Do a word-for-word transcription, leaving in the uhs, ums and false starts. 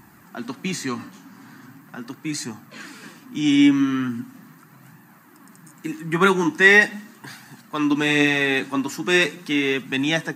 Alto Hospicio. Alto Hospicio. Y, y yo pregunté, cuando, me, cuando supe que venía esta